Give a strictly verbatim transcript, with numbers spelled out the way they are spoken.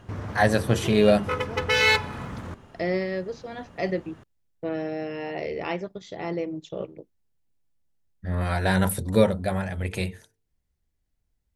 عايزة تخشي ايه بقى؟ أه بص انا في ادبي، فعايزه اخش اعلام ان شاء الله. آه لا، انا في تجارة الجامعة الأمريكية.